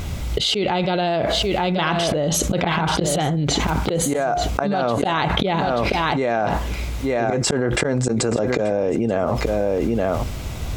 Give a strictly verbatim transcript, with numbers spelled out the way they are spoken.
shoot, I gotta shoot, I gotta match this. Like I have to send, have this yeah, I know. much back. Yeah, much back. Yeah, yeah. It sort of turns into like a, you know, like a, you know,